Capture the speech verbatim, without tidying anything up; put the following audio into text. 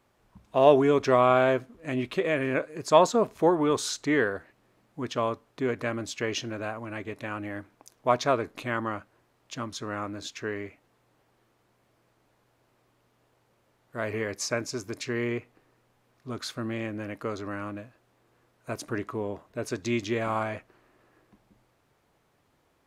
all-wheel drive, and you can. And it's also a four-wheel steer, which I'll do a demonstration of that when I get down here. Watch how the camera jumps around this tree. Right here, it senses the tree, looks for me, and then it goes around it. That's pretty cool. That's a D J I